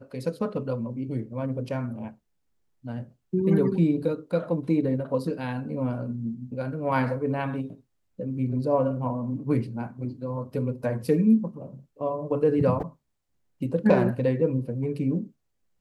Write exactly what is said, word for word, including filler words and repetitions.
cái xác suất hợp đồng nó bị hủy là bao nhiêu phần trăm chẳng hạn. Đấy. Thế nhiều khi các, các công ty đấy nó có dự án nhưng mà dự án nước ngoài ở Việt Nam đi, vì lý do là họ bị hủy chẳng hạn, vì do tiềm lực tài chính hoặc là do vấn đề gì đó, thì tất cả những cái đấy đều mình phải nghiên cứu.